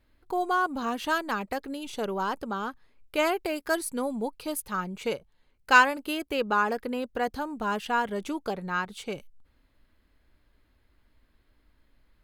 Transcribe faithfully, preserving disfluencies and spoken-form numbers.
બેંકોમાં ભાષા નાટકની શરૂઆતમાં કેરટેકર્સનું મુખ્ય સ્થાન છે, કારણ કે તે બાળકને પ્રથમ ભાષા રજૂ કરનાર છે.